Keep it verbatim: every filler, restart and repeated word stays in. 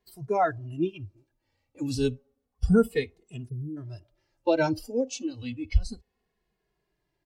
garden in Eden. It was a perfect environment. But unfortunately, because of